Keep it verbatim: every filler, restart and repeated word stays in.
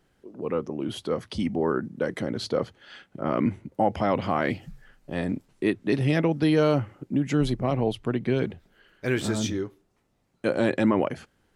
what other loose stuff, keyboard, that kind of stuff, um, all piled high. And it, it handled the uh, New Jersey potholes pretty good. And it was just um, you? Uh, and my wife.